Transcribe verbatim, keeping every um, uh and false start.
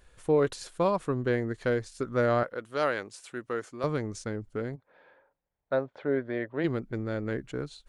For it is far from being the case that they are at variance through both loving the same thing, and through the agreement in their natures,